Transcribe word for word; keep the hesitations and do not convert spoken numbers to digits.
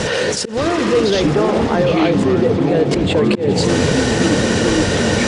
So one of the things I don't, I, I think that we got to teach our kids